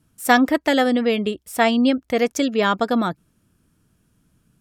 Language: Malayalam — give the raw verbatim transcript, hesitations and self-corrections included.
സംഘത്തലവനുവേണ്ടി സൈന്യം തെരച്ചിൽ വ്യാപകമാക്കി